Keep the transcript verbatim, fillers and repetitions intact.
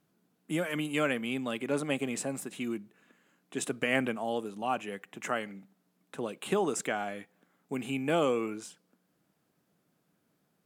You know, I mean, you know what I mean? Like, it doesn't make any sense that he would just abandon all of his logic to try and, to, like, kill this guy when he knows